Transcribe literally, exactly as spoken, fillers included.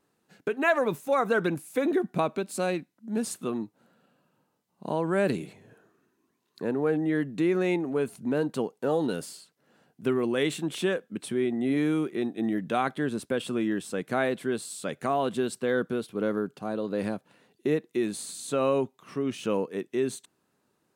But never before have there been finger puppets. I miss them already. And when you're dealing with mental illness, the relationship between you and, and your doctors, especially your psychiatrist, psychologist, therapist, whatever title they have, it is so crucial. It is